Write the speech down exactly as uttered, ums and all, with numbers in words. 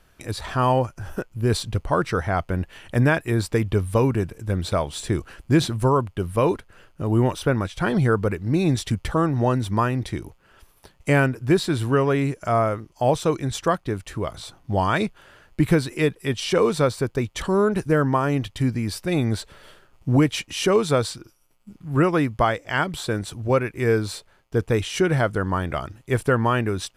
is how this departure happened, and that is they devoted themselves to. This verb devote, uh, we won't spend much time here, but it means to turn one's mind to. And this is really uh, also instructive to us. Why? Because it, it shows us that they turned their mind to these things, which shows us really by absence what it is that they should have their mind on. If their mind was